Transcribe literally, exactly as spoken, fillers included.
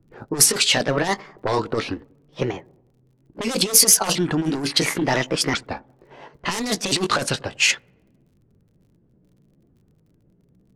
өсөх чадвараа богдуулна хэмэв. Тэгээд Есүс олон түмэнд үйлчлсэн дараалдагч нарт та нар зэлүүд газарт очиж